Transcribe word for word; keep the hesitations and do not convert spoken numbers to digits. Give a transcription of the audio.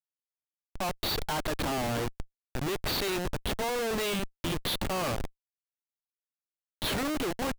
us at a time, mixing slowly each time. Through the wood